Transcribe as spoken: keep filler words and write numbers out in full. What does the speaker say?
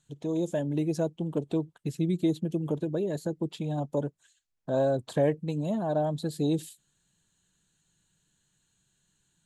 करते हो या फैमिली के साथ तुम करते हो, किसी भी केस में तुम करते हो भाई, ऐसा कुछ यहाँ पर थ्रेट नहीं है, आराम से सेफ।